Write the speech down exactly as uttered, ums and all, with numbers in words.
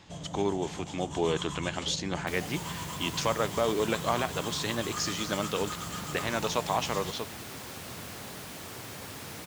سكور وفوت موب وتلتمية وخمسة وستين والحاجات دي، يتفرج بقى ويقول لك اه لا ده بص هنا الاكس جي زي ما انت قلت، ده هنا ده سطح عشرة ده سطح